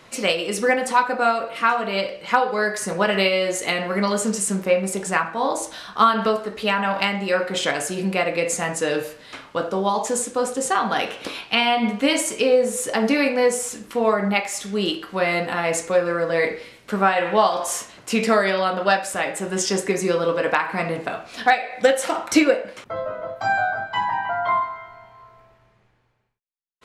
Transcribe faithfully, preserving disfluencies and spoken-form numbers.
Today is we're going to talk about how it is, how it works and what it is, and we're going to listen to some famous examples on both the piano and the orchestra so you can get a good sense of what the waltz is supposed to sound like. And this is, I'm doing this for next week when I, spoiler alert, provide a waltz tutorial on the website, so this just gives you a little bit of background info. All right, let's hop to it.